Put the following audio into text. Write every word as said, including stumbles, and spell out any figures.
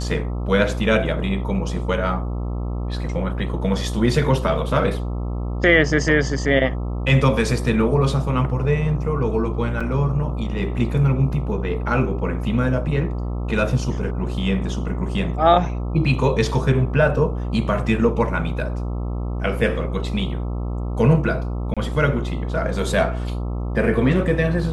se pueda estirar y abrir como si fuera... Es que, ¿cómo explico? Como si estuviese costado, ¿sabes? Sí, sí, sí, sí, sí. Entonces, este luego lo sazonan por dentro, luego lo ponen al horno y le aplican algún tipo de algo por encima de la piel que lo hacen súper crujiente, súper crujiente. Ah. Típico es coger un plato y partirlo por la mitad. Al cerdo, al cochinillo. Con un plato, como si fuera cuchillo, ¿sabes? O sea, te recomiendo que tengas esa